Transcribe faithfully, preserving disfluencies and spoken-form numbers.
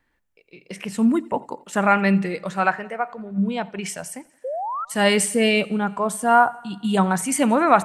Es que son muy pocos, o sea, realmente, o sea, la gente va como muy a prisas, ¿eh? O sea, es eh, una cosa y, y aún así se mueve bastante.